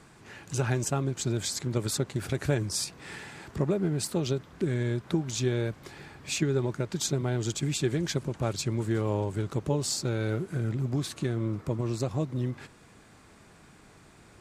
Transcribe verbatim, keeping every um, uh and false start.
zachęcamy przede wszystkim do wysokiej frekwencji. Problemem jest to, że tu, gdzie siły demokratyczne mają rzeczywiście większe poparcie, mówię o Wielkopolsce, Lubuskiem, Pomorzu Zachodnim,